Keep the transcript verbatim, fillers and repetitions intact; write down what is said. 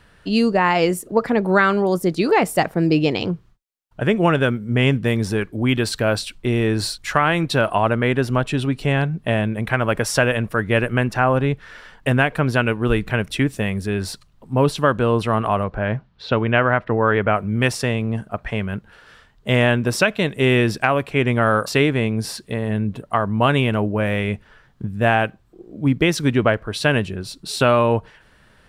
you guys, what kind of ground rules did you guys set from the beginning? I think one of the main things that we discussed is trying to automate as much as we can and, and kind of like a set it and forget it mentality. And that comes down to really kind of two things is most of our bills are on auto pay. So we never have to worry about missing a payment. And the second is allocating our savings and our money in a way that we basically do by percentages. So